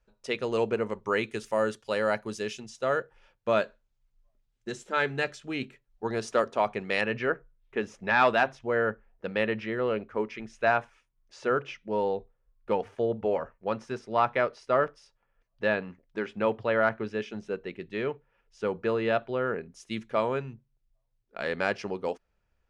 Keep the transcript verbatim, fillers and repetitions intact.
take a little bit of a break as far as player acquisition start. But this time next week, we're going to start talking manager, because now that's where the managerial and coaching staff search will go full bore. Once this lockout starts, then there's no player acquisitions that they could do. So Billy Epler and Steve Cohen, I imagine, will go